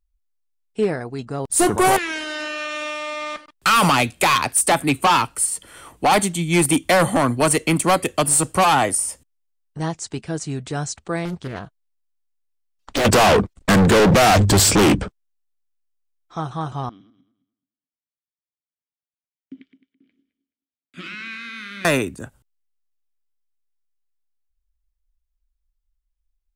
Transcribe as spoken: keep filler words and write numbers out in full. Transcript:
Here we go. Surprise! Oh my god, Stephanie Fox! Why did you use the air horn? Was it interrupted of the surprise? That's because you just pranked ya. Get out, and go back to sleep. Ha ha ha. Hide!